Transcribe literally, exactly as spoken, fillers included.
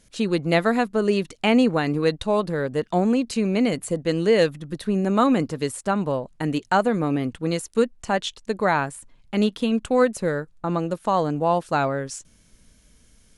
She would never have believed anyone who had told her that only two minutes had been lived between the moment of his stumble and the other moment when his foot touched the grass and he came towards her among the fallen wallflowers.